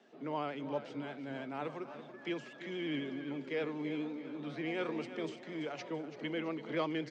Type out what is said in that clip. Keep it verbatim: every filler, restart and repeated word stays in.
Não há envelopes na, na, na árvore. Penso que, não quero induzir em erro, mas penso que acho que é o primeiro ano que realmente